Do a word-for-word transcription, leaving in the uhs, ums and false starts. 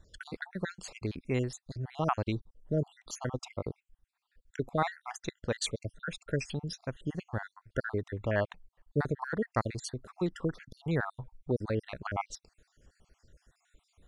The underground city is, in reality, one huge cemetery. The choir must take place where the first Christians of heathen Rome buried their dead, where the murdered bodies so cruelly tortured by Nero were laid at last.